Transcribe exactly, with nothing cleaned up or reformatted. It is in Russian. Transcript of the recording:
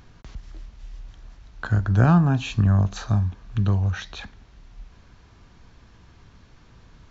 когда начнется дождь?